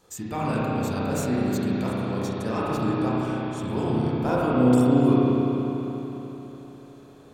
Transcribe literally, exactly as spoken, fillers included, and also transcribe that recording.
C'est par là comment ça va passer, le skatepark, et cetera. Parce qu'au départ, souvent, on n'a pas vraiment trop. euh,